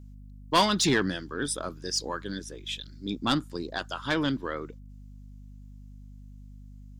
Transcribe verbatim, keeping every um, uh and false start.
Volunteer members of this organization meet monthly at the Highland Road